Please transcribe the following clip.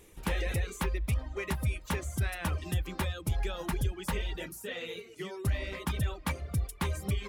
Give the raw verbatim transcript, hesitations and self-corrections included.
Dance to the beat with the future sound. And everywhere we go, we always hear them say, you're ready, you know. It's me,